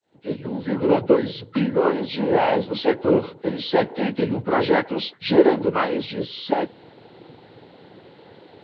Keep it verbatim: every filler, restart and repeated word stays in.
Dois bilhões de reais no setor em setenta e um projetos, gerando mais de sete